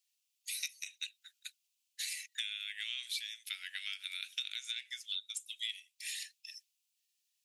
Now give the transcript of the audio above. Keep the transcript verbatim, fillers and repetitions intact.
يا جماعة مش هينفع يا جماعة، أنا عايز أركز مع الناس طبيعي.